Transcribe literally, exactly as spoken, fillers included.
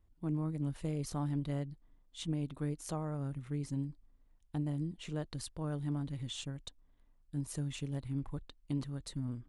When Morgan Le Fay saw him dead, she made great sorrow out of reason, and then she let despoil him unto his shirt, and so she let him put into a tomb.